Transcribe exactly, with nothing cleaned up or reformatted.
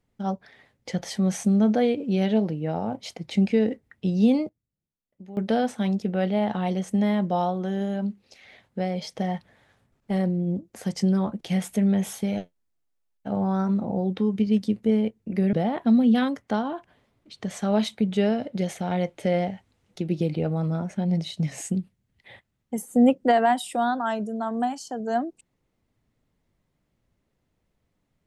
çatışmasında da yer alıyor. İşte çünkü Yin burada sanki böyle ailesine bağlı ve işte em, saçını kestirmesi o an olduğu biri gibi görünüyor. Ama Yang da işte savaş gücü, cesareti gibi geliyor bana. Sen ne düşünüyorsun? Kesinlikle ben şu an aydınlanma yaşadım.